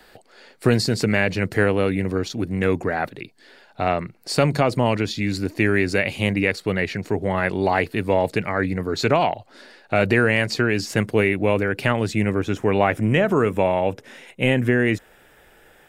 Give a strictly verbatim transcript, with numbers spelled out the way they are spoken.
For instance, imagine a parallel universe with no gravity. Um, some cosmologists use the theory as a handy explanation for why life evolved in our universe at all. Uh, their answer is simply, well, there are countless universes where life never evolved, and various